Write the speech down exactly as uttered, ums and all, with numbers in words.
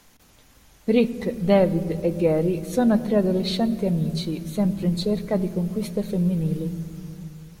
Rick, David e Gary sono tre adolescenti amici, sempre in cerca di conquiste femminili.